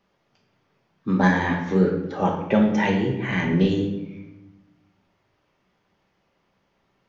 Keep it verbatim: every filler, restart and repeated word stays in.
Mà vừa thoạt trông thấy Hà Ni